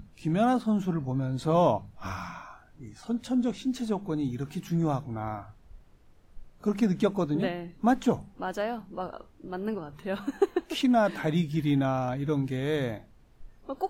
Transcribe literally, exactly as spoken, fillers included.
김연아 선수를 보면서 아, 이 선천적 신체 조건이 이렇게 중요하구나. 그렇게 느꼈거든요. 네. 맞죠? 맞아요. 마, 맞는 것 같아요. 키나 다리 길이나 이런 게 꼭